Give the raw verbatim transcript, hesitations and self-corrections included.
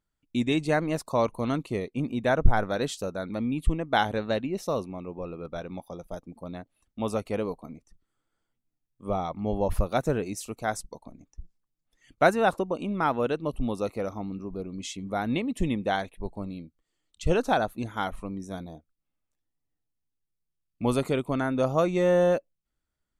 ایده جمعی از کارکنان که این ایده رو پرورش دادن و میتونه بهره‌وری سازمان رو بالا ببره مخالفت میکنه، مذاکره بکنید و موافقت رئیس رو کسب بکنید. بعضی وقتا با این موارد ما تو مذاکره هامون روبرو میشیم و نمیتونیم درک بکنیم چرا طرف این حرف رو میزنه. مذاکره کننده های